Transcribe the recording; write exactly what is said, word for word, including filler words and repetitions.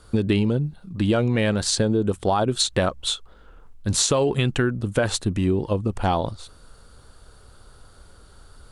the demon, the young man ascended a flight of steps, and so entered the vestibule of the palace.